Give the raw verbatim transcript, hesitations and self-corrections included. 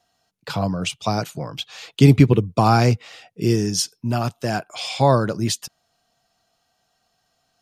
commerce platforms. Getting people to buy is not that hard, at least